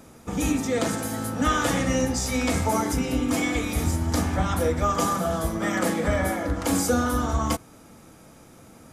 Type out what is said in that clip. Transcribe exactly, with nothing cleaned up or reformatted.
He's just nine and she's fourteen. Yeah, he's probably gonna marry her. So